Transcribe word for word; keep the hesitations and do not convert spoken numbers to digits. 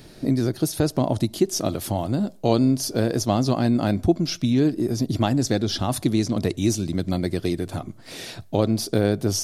in dieser Christfestbar auch die Kids alle vorne und äh, es war so ein ein Puppenspiel. Ich meine, es wäre das Schaf gewesen und der Esel, die miteinander geredet haben. Und äh, das